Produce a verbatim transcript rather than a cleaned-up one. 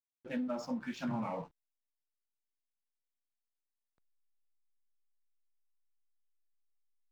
determinação do Cristiano Ronaldo.